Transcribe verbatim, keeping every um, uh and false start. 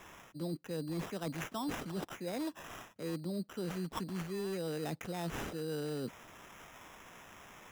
donc euh, bien sûr à distance, virtuelle. Et donc euh, j'ai utilisé euh, la classe euh,